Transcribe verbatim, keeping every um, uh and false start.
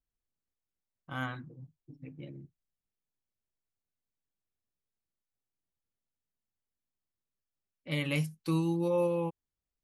Ah, sí sé quién es. Él estuvo.